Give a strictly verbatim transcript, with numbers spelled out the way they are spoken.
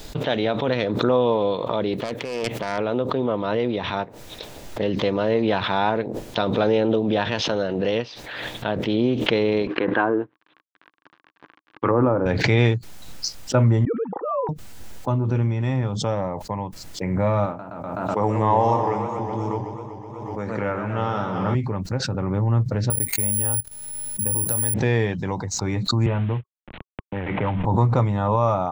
Estaría, por ejemplo, ahorita que estaba hablando con mi mamá de viajar, el tema de viajar, están planeando un viaje a San Andrés. ¿A ti qué, qué tal? Pero la verdad es que también yo cuando termine, o sea, cuando tenga pues un ahorro en el futuro, pues crear una, una microempresa, tal vez una empresa pequeña de justamente de lo que estoy estudiando, eh, que es un poco encaminado a,